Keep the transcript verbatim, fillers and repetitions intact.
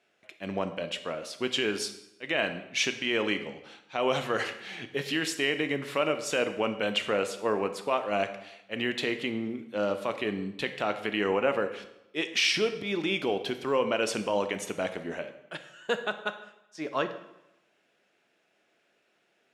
and one bench press, which is, again, should be illegal. However, if you're standing in front of said one bench press or one squat rack and you're taking a fucking TikTok video or whatever, it should be legal to throw a medicine ball against the back of your head. See, I...